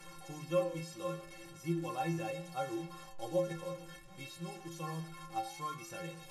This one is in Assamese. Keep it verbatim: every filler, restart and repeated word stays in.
সূৰ্যৰ পিছ লয়, যি পলাই যায় আৰু অৱশেষত বিষ্ণুৰ ওচৰত আশ্ৰয় বিচাৰে।